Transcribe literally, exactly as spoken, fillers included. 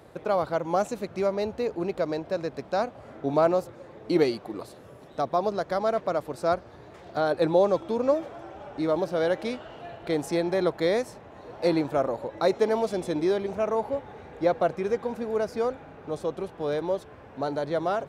Trabajar más efectivamente únicamente al detectar humanos y vehículos. Tapamos la cámara para forzar uh, el modo nocturno y vamos a ver aquí que enciende lo que es el infrarrojo. Ahí tenemos encendido el infrarrojo y a partir de configuración nosotros podemos mandar llamar